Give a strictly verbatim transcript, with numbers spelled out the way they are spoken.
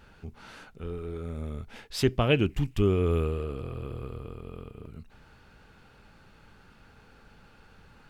Euh, séparé de toute... Euh,